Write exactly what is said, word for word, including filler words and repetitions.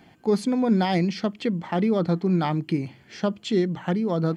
Question number nine, সবচেয়ে ভারী অধাতুর নাম কি? সবচেয়ে ভারী অধাতু